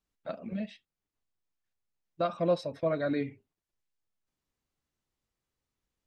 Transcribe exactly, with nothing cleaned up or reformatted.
لا ماشي. لا خلاص هتفرج عليه.